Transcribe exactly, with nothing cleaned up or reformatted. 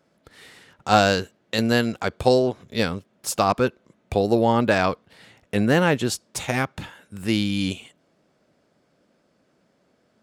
Uh, and then I pull, you know, stop it, pull the wand out, and then I just tap the